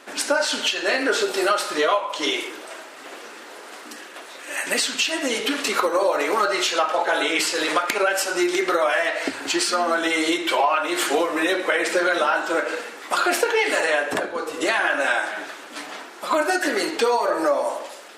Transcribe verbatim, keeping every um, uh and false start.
Sta succedendo sotto i nostri occhi, ne succede di tutti i colori. Uno dice l'Apocalisse, ma che razza di libro è? Ci sono lì i tuoni, i fulmini, questo e quell'altro. Ma questa qui è la realtà quotidiana. Ma guardatevi intorno.